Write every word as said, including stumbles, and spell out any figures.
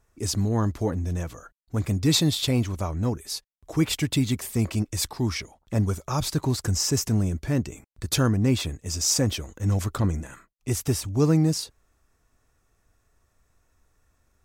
is more important than ever. When conditions change without notice, quick strategic thinking is crucial. And with obstacles consistently impending, determination is essential in overcoming them. It's this willingness